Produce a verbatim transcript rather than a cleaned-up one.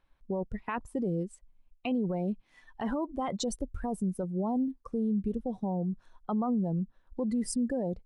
Well, perhaps it is. Anyway, I hope that just the presence of one clean, beautiful home among them will do some good.